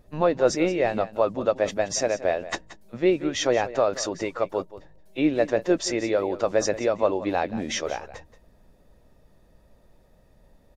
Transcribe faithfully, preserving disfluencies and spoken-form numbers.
Majd az éjjel-nappal Budapestben szerepelt, végül saját talkszóté kapott, illetve több széria óta vezeti a Való Világ műsorát.